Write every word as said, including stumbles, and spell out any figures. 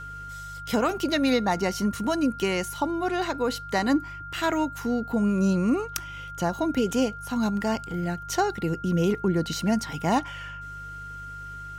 결혼기념일 맞이하신 부모님께 선물을 하고 싶다는 팔오구공님. 자, 홈페이지에 성함과 연락처 그리고 이메일 올려주시면 저희가